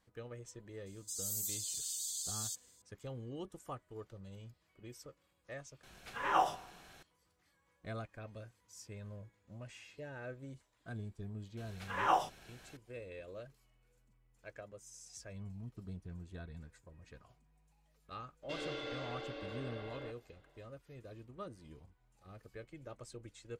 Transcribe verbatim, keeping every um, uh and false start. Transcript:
o campeão vai receber aí o dano em vez disso, tá? Isso aqui é um outro fator também, por isso essa ela acaba sendo uma chave ali em termos de arena. Quem tiver ela acaba saindo muito bem em termos de arena de forma geral, tá? Ótimo campeão, ótimo pedido, logo eu que é o campeão da afinidade do vazio, tá? Campeão que dá para ser obtida